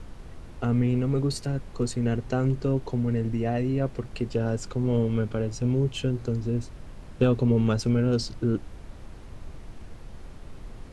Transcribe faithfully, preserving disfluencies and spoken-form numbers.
A mí no me gusta cocinar tanto como en el día a día porque ya es como me parece mucho, entonces tengo como más o menos